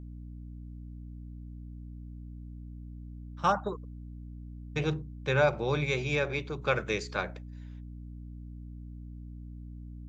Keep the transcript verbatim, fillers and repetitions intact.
हाँ तो देखो, तेरा गोल यही है अभी, तो कर दे स्टार्ट।